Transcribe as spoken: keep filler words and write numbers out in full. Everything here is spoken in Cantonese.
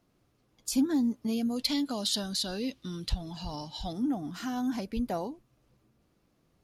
請問你有冇聽過上水梧桐河恐龍坑喺邊度？